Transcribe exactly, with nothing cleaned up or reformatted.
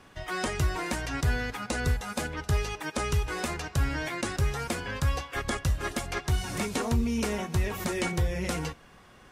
Dintr-o mie de femei